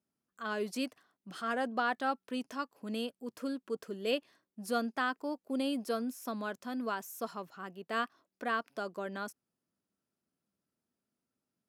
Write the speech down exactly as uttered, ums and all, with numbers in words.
आयोजित भारतबाट पृथक हुने उथुलपुथुलले जनताको कुनै जनसमर्थन वा सहभागिता प्राप्त गर्न